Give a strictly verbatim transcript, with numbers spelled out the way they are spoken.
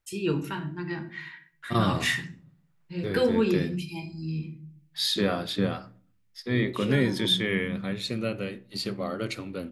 鸡油饭那个很好嗯，吃，对，对购物也很对对，便宜。是啊是啊，所以国内就是还是现在的一些玩儿的成本。